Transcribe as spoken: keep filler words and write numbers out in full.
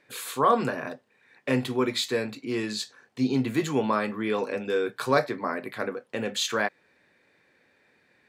from that, and to what extent is the individual mind real and the collective mind a kind of an abstract